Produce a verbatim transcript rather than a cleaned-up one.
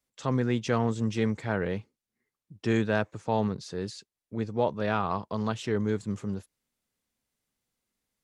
Tommy Lee Jones and Jim Carrey do their performances with what they are, unless you remove them from the